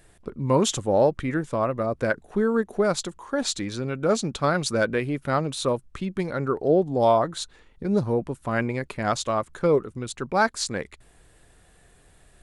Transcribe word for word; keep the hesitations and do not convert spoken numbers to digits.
But most of all, Peter thought about that queer request of Christy's, and a dozen times that day he found himself peeping under old logs in the hope of finding a cast-off coat of Mister Blacksnake.